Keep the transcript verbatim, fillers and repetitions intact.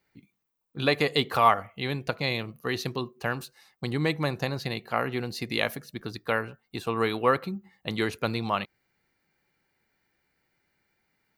like a, a car, even talking in very simple terms, when you make maintenance in a car, you don't see the effects because the car is already working and you're spending money.